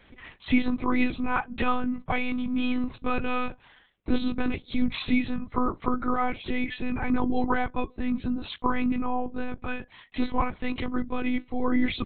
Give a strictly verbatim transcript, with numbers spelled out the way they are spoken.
Season three is not done by any means, but uh, this has been a huge season for, for Garage Jason. I know we'll wrap up things in the spring and all that, but just want to thank everybody for your support.